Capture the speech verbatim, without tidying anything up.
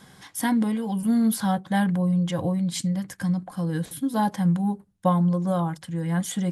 Sen böyle uzun saatler boyunca oyun içinde tıkanıp kalıyorsun. Zaten bu bağımlılığı artırıyor. Yani sürekli